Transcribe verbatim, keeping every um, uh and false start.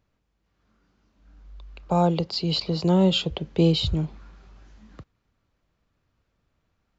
палец если знаешь эту песню